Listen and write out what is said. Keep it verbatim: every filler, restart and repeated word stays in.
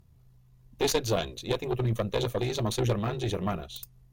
Té setze anys i ha tingut una infantesa feliç amb els seus germans i germanes.